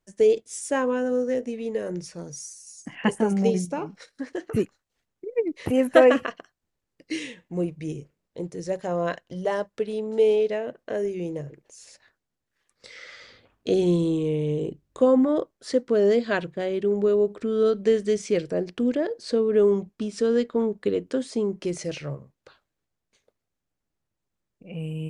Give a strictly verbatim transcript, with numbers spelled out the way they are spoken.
de sábado de adivinanzas. ¿Estás Muy lista? bien. Sí, sí estoy. Muy bien. Entonces acá va la primera adivinanza. Eh, ¿cómo se puede dejar caer un huevo crudo desde cierta altura sobre un piso de concreto sin que se rompa?